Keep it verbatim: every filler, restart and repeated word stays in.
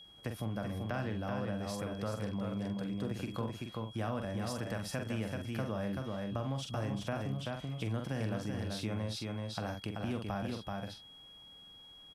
parte fundamental en la obra de este autor del movimiento litúrgico, y ahora en este tercer día dedicado a él vamos a adentrarnos en otra de las dimensiones a la que Pío Pars